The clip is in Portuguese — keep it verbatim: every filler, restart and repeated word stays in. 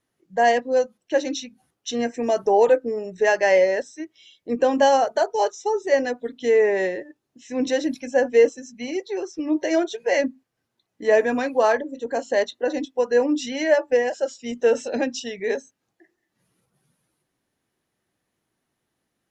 da época que a gente tinha filmadora com V H S, então dá, dá dó de fazer, né? Porque se um dia a gente quiser ver esses vídeos, não tem onde ver. E aí minha mãe guarda o videocassete pra gente poder um dia ver essas fitas antigas.